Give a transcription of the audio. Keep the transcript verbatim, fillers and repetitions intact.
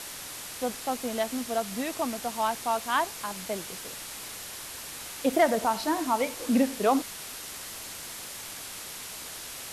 Så sannsynligheten for at du kommer til å ha et fag her er veldig stor. I tredje etasje har vi grupperom.